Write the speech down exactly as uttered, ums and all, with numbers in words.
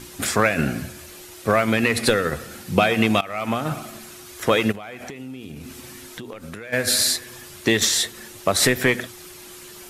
friend, Prime Minister Bainimarama, for inviting me to address this Pacific